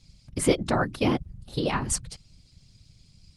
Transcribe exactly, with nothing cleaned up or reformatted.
"Is it dark yet?" he asked.